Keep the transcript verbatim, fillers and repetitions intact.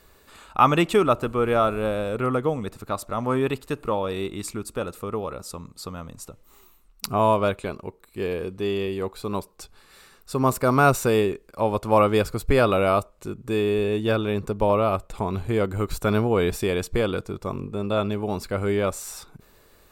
Ja, men det är kul att det börjar rulla igång lite för Kasper. Han var ju riktigt bra i, i slutspelet förra året som, som jag minns det. Ja, verkligen. Och eh, det är ju också något som man ska ha med sig av att vara V S K-spelare, att det gäller inte bara att ha en hög högsta nivå i seriespelet, utan den där nivån ska höjas